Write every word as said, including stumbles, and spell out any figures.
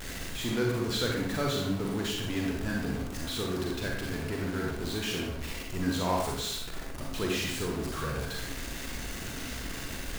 She lived with a second cousin, but wished to be independent, and so the detective had given her a position in his office, a place she filled with credit.